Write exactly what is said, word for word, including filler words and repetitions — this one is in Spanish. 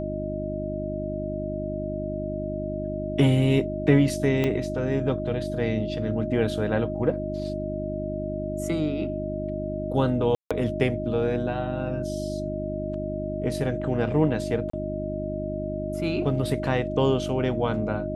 Eh, ¿te viste esta de Doctor Strange en el multiverso de la locura? Sí, Cuando el templo de las... Es eran que unas runas, ¿cierto? sí. Cuando se cae todo sobre Wanda